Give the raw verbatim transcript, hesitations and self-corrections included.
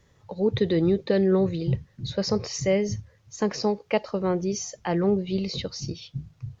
Route de Newton-Lonville, soixante-seize, cinq cent quatre-vingt-dix à Longueville-sur-Scie